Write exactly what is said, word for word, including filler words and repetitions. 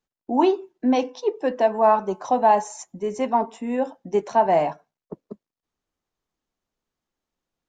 Oui, mais qui peut avoir des crevasses, des éventures, des travers?